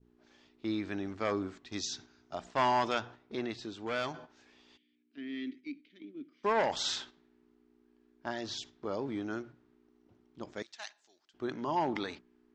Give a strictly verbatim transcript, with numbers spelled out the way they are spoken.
He even involved his uh, father in it as well. And it came across as, well, you know, not very tactful, to put it mildly.